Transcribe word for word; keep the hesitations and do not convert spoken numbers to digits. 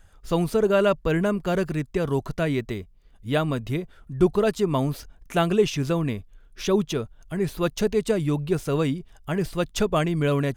संसर्गाला परिणामकारकरित्या रोखता येते, यामध्ये डुकराचे मांस चांगले शिजवणे, शौच आणि स्वच्छतेच्या योग्य सवयी आणि स्वच्छ पाणी मिळवण्याची